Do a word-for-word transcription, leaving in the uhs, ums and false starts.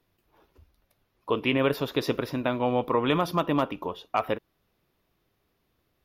Contiene versos que se presentan como problemas matemáticos, acertijos